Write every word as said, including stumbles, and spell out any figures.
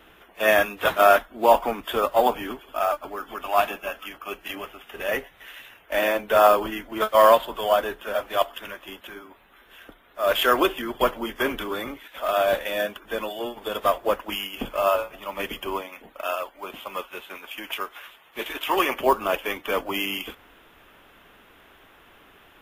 And uh, welcome to all of you. Uh, we're, we're delighted that you could be with us today. And uh, we, we are also delighted to have the opportunity to uh, share with you what we've been doing uh, and then a little bit about what we uh, you know, may be doing uh, with some of this in the future. It's, it's really important, I think, that we